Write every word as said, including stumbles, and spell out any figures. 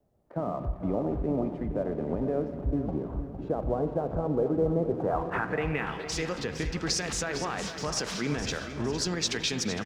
Com. The only thing we treat better than Windows is you. Shop Blinds dot com Labor Day Mega Sale. Happening now. Save up to fifty percent site-wide, plus a free measure. Rules and restrictions may apply.